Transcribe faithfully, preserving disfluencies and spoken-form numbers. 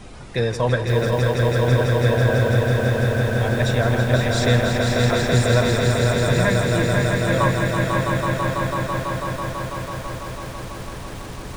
كده صوابع زي صوابع ماشي عامل في الشارع